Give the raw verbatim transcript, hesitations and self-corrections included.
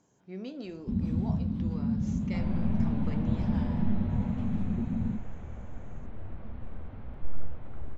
You mean you you walk into a scam company ha?